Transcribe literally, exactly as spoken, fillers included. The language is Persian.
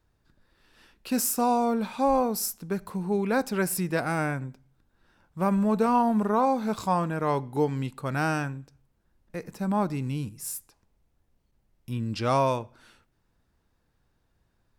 که سال هاست به کهولت رسیده اند و مدام راه خانه را گم می کنند اعتمادی نیست. اینجا